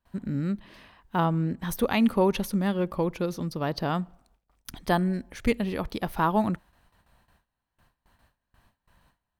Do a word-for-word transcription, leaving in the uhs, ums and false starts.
ähm, hast du einen Coach, hast du mehrere Coaches und so weiter, dann spielt natürlich auch die Erfahrung und